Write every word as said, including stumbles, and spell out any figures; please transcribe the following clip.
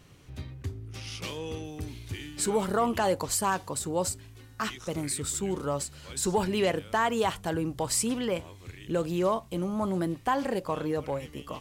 Su voz ronca de cosaco, su voz áspera en susurros, su voz libertaria hasta lo imposible, lo guió en un monumental recorrido poético.